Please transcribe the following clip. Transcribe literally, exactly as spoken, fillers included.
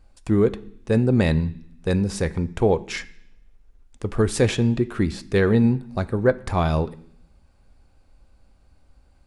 Through it, then the men, then the second torch. The procession decreased therein like a reptile